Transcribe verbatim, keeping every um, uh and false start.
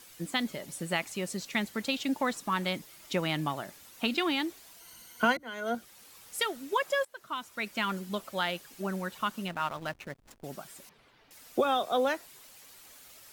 incentives, says Axios' transportation correspondent, Joanne Muller. Hey, Joanne. Hi, Nyla. So what does the cost breakdown look like when we're talking about electric school buses? Well, elect-